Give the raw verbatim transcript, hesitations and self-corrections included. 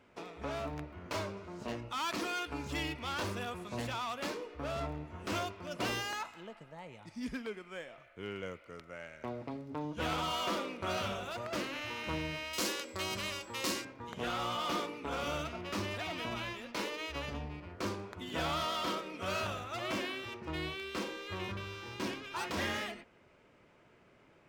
I couldn't keep myself from shouting. Look at there. Look at there. Look at there. Look at there. Young blood. Young blood. Tell me what it is. Young blood. I can't.